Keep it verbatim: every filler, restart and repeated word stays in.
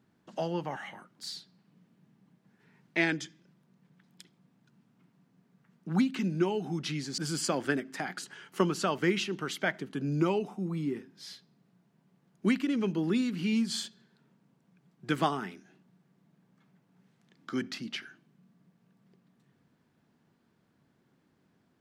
all of our hearts. And we can know who Jesus is. This is a Salvinic text. From a salvation perspective, to know who he is. We can even believe he's divine. Good teacher.